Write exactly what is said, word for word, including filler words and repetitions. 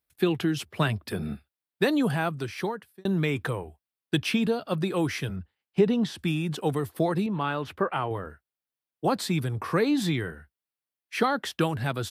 filters plankton. Then you have the short-fin mako, the cheetah of the ocean, hitting speeds over forty miles per hour. What's even crazier? Sharks don't have a